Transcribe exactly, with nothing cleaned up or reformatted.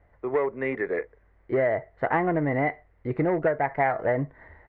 The world needed it. Yeah, so hang on a minute. You can all go back out then.